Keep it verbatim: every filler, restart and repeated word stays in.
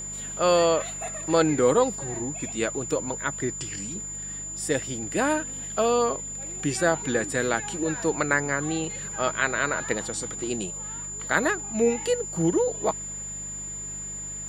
uh, mendorong guru gitu ya untuk mengupgrade diri sehingga uh, bisa belajar lagi untuk menangani anak-anak uh, dengan seperti ini. Karena mungkin guru waktu